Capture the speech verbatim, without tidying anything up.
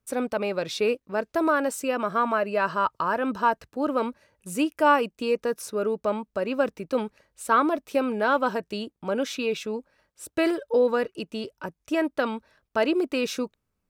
द्विसहस्रं तमे वर्षे वर्तमानस्य महामार्याः आरम्भात् पूर्वं ज़िका इत्येतत् स्वरूपं परिवर्तितुं सामर्थ्यं न वहति मनुष्येषु स्पिल् ओवर् इति अत्यन्तं परिमितेषु